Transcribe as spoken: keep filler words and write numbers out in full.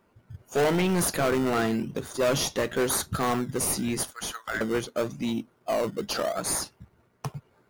Forming a scouting line, the flush deckers combed the seas for survivors of the albatross.